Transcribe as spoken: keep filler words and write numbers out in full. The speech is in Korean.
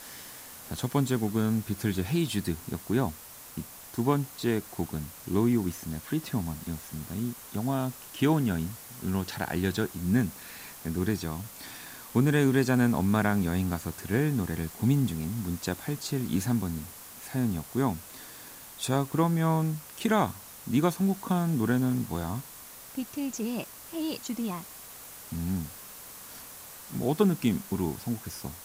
자, 첫 번째 곡은 비틀즈의 헤이 주드였고요. 이 두 번째 곡은 로이 오비슨의 프리티 워먼이었습니다. 이 영화 귀여운 여인으로 잘 알려져 있는 노래죠. 오늘의 의뢰자는 엄마랑 여행 가서 들을 노래를 고민 중인 문자 팔칠이삼 번님 사연이었고요. 자, 그러면 키라, 네가 선곡한 노래는 뭐야? 비틀즈의 헤이 주드야. 음, 뭐 어떤 느낌으로 선곡했어?